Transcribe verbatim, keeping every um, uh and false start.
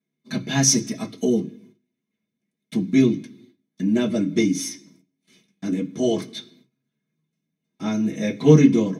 capacity at all to build a naval base and a port and a corridor